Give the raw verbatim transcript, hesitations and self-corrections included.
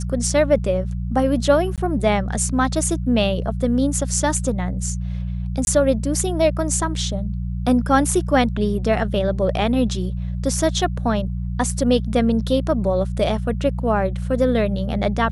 conservative by withdrawing from them as much as it may of the means of sustenance, and so reducing their consumption, and consequently their available energy, to such a point as to make them incapable of the effort required for the learning and adaptation